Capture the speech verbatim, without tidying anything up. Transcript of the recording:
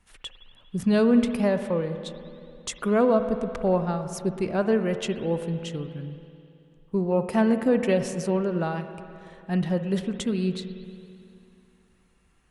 with no one to care for it, to grow up at the poorhouse with the other wretched orphan children, who wore calico dresses all alike and had little to eat